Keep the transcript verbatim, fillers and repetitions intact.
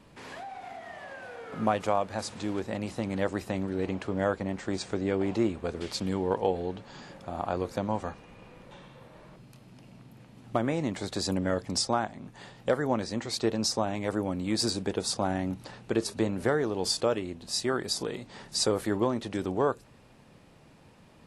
My job has to do with anything and everything relating to American entries for the O E D, whether it's new or old. Uh, I look them over. My main interest is in American slang. Everyone is interested in slang, everyone uses a bit of slang, but it's been very little studied seriously. So if you're willing to do the work,